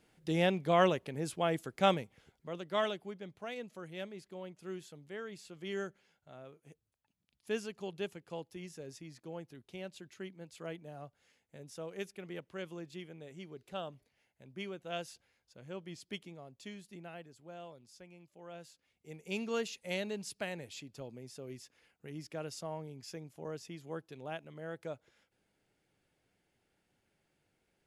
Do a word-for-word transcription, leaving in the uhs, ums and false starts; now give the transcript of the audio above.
Dan Garlick and his wife are coming. Brother Garlick, we've been praying for him. He's going through some very severe uh, physical difficulties as he's going through cancer treatments right now. And so it's going to be a privilege even that he would come and be with us. So he'll be speaking on Tuesday night as well and singing for us in English and in Spanish, he told me. So he's he's got a song he can sing for us. He's worked in Latin America